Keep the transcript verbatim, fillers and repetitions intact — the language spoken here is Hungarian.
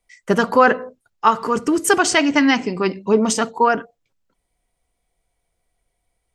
Tehát akkor, akkor tudsz abba segíteni nekünk, hogy, hogy most akkor